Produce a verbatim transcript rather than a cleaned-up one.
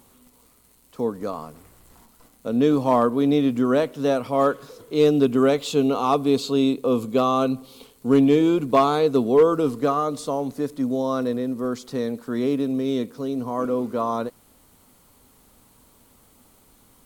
toward God. A new heart. We need to direct that heart in the direction, obviously, of God, renewed by the Word of God, Psalm fifty-one, and in verse ten, create in me a clean heart, O God.